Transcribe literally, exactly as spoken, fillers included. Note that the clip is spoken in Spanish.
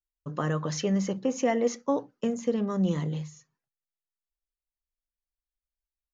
para ocasiones especiales o en ceremoniales.